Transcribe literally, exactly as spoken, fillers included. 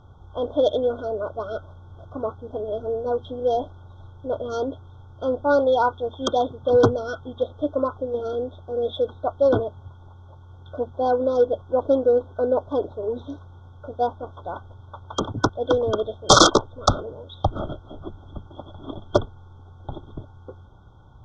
and put it in your hand like that. Come off and put it in your hand, and they'll chew this, not your hand. And finally, after a few days of doing that, you just pick them up in your hand, and they should stop doing it. Because they'll know that your fingers are not pencils, because they're softer. They do know the difference between smart animals.